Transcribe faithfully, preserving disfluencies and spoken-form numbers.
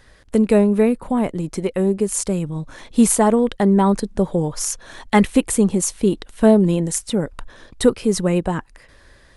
Then going very quietly to the ogre's stable, he saddled and mounted the horse, and fixing his feet firmly in the stirrup, took his way back.